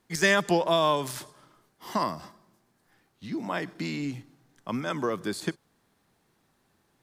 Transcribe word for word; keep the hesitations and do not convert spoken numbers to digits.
example of, huh, you might be a member of this hip